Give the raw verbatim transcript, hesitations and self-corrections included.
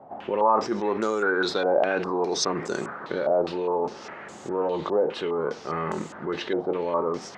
what a lot of people have noted is that it adds a little something. It adds a little, a little grit to it, um, which gives it a lot of